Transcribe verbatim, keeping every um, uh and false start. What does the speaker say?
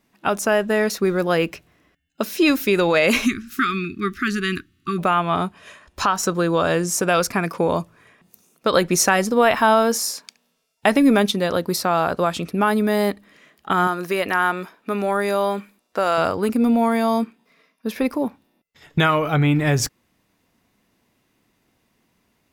outside there. So we were like a few feet away from where President Obama possibly was. So that was kind of cool. But like besides the White House, I think we mentioned it. Like we saw the Washington Monument, um, the Vietnam Memorial, the Lincoln Memorial. It was pretty cool. Now, I mean, as